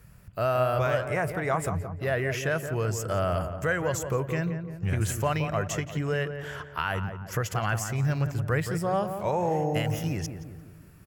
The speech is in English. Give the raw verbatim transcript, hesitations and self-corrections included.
Uh, but, but yeah, it's pretty awesome. Yeah, your chef was uh, very well spoken. Yes. He was funny, articulate. I first time I've seen him with his braces off. Oh, and he is